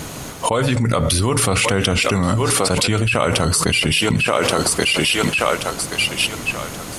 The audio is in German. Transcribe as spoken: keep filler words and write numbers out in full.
Häufig mit absurd verstellter Stimme, satirische Alltagsgeschichten.